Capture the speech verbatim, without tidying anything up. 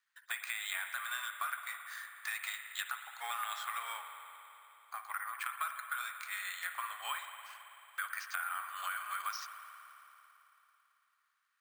de que ya también en el parque, de que ya tampoco no solo a correr mucho al parque, pero de que ya cuando voy veo que está muy, muy vacío.